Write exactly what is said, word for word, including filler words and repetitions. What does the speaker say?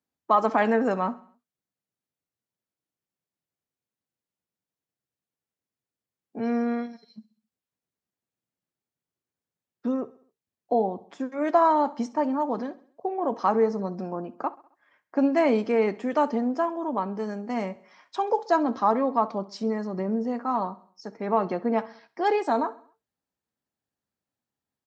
맞아, 발냄새 나. 음. 그 어 둘 다 비슷하긴 하거든. 콩으로 발효해서 만든 거니까. 근데 이게 둘 다 된장으로 만드는데 청국장은 발효가 더 진해서 냄새가 진짜 대박이야. 그냥 끓이잖아?